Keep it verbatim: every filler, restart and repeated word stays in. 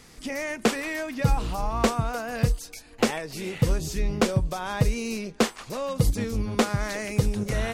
Can't feel your heart as you pushing your body close to mine, yeah.